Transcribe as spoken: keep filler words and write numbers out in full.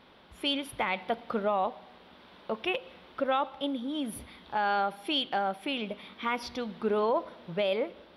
feels that the crop, okay, crop in his uh, field, uh, field has to grow well